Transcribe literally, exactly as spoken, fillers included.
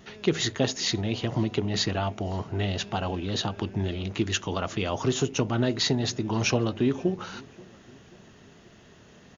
Και φυσικά στη συνέχεια έχουμε και μια σειρά από νέες παραγωγές από την ελληνική δισκογραφία. Ο Χρήστος Τσομπανάκης είναι στην κονσόλα του ήχου.